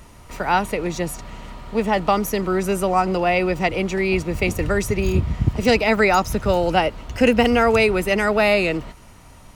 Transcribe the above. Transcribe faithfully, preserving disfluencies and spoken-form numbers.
For us, it was just, we've had bumps and bruises along the way. We've had injuries. We've faced adversity. I feel like every obstacle that could have been in our way was in our way. And